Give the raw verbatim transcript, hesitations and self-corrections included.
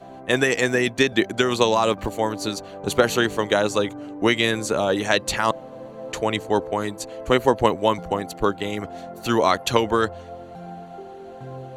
And they and they did. Do, there was a lot of performances, especially from guys like Wiggins. Uh, you had Talent, twenty-four points, twenty-four point one points per game through October.